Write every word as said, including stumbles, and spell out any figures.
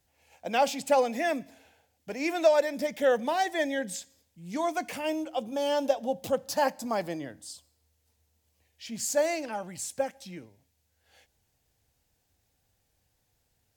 And now she's telling him, but even though I didn't take care of my vineyards, you're the kind of man that will protect my vineyards. She's saying, I respect you.